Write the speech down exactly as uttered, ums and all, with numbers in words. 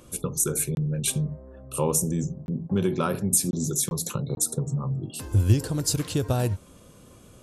noch sehr vielen Menschen draußen, die mit der gleichen Zivilisationskrankheit zu kämpfen haben wie ich. Willkommen zurück hier bei